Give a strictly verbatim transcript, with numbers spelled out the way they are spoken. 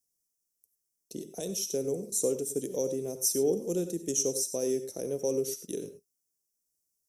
Die Einstellung sollte für die Ordination oder die Bischofsweihe keine Rolle spielen.